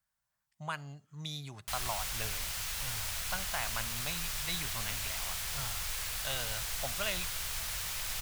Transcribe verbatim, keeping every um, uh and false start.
มันมีอยู่ตลอดเลยตั้งแต่มันไม่ได้อยู่ตรงนั้นอีกแล้วอ่ะเออผมก็เลย